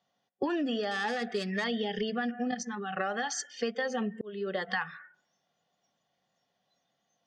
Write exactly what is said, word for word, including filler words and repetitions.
Un dia a la tenda hi arriben unes noves rodes fetes amb poliuretà.